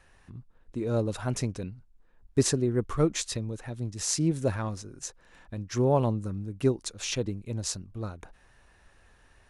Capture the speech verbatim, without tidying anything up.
the Earl of Huntingdon, bitterly reproached him with having deceived the Houses and drawn on them the guilt of shedding innocent blood.